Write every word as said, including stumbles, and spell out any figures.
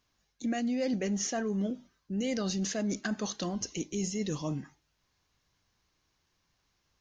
Immanuel ben Salomon naît dans une famille importante et aisée de Rome.